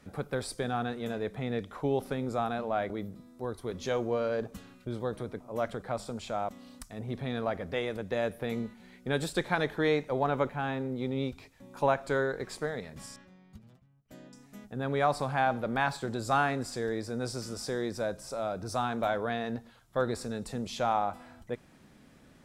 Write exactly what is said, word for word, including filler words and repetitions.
put their spin on it. You know, they painted cool things on it, like we worked with Joe Wood, who's worked with the Electric Custom Shop, and he painted like a Day of the Dead thing, you know, just to kind of create a one-of-a-kind, unique collector experience. And then we also have the Master Design series, and this is the series that's uh, designed by Ren Ferguson and Tim Shaw.